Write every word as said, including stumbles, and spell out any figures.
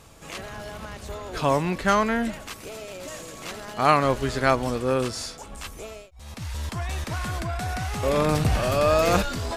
Cum counter? I don't know if we should have one of those. Uh, uh.